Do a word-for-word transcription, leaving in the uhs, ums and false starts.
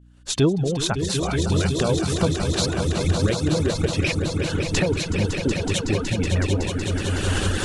Still more satisfying when a dull, complex sound in regular repetition tells you that it was working in error.